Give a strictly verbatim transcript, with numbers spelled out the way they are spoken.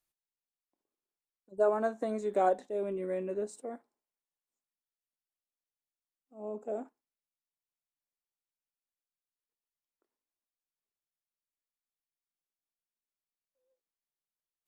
Is that one of the things you got today when you ran to the store? Okay.